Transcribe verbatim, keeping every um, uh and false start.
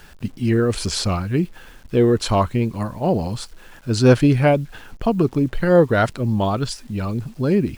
the ear of society, they were talking, or almost, as if he had publicly paragraphed a modest young lady.